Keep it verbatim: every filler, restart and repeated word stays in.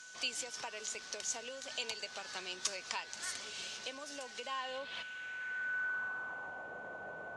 Noticias para el sector salud en el departamento de Caldas. Hemos logrado